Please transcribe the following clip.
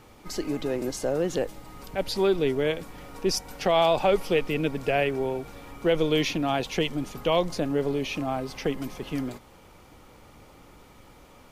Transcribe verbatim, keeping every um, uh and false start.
That you're doing this though, is it? Absolutely. We're, this trial hopefully at the end of the day will revolutionise treatment for dogs and revolutionise treatment for humans.